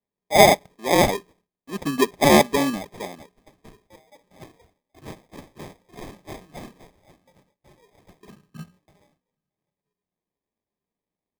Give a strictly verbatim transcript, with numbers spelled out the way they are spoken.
Oh, right. You can get five donuts on it.